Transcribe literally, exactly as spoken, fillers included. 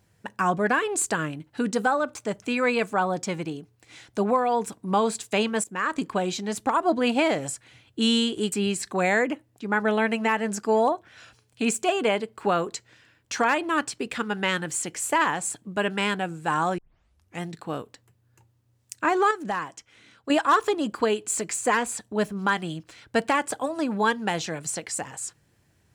Albert Einstein, who developed the theory of relativity. The world's most famous math equation is probably his, E equals E squared. Do you remember learning that in school? He stated, quote, "Try not to become a man of success, but a man of value," end quote. I love that. We often equate success with money, but that's only one measure of success.